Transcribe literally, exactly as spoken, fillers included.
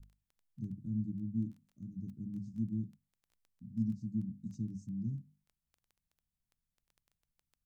deprem gibi bir hani depremdeki gibi bir iki gün içerisinde